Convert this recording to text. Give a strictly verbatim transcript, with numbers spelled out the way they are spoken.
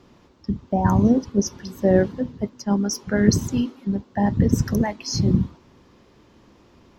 The ballad was preserved by Thomas Percy in the Pepys Collection.